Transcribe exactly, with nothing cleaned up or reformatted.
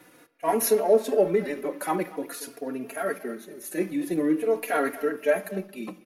Johnson also omitted the comic book's supporting characters, instead using original character Jack McGee.